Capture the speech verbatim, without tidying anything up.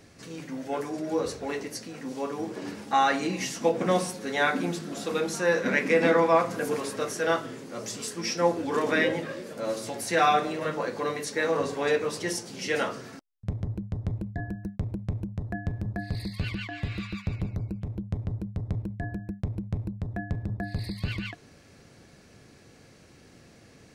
důvodů, z politických důvodů a jejich schopnost nějakým způsobem se regenerovat nebo dostat se na příslušnou úroveň sociálního nebo ekonomického rozvoje je prostě stížena.